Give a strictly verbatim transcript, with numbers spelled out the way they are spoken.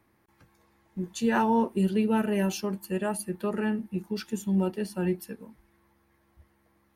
Gutxiago irribarrea sortzera zetorren ikuskizun batez aritzeko.